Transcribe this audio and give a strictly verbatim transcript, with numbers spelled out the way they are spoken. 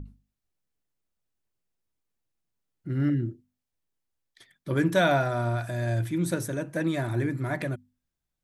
امم طب انت، آه، في مسلسلات تانية علمت معاك؟ انا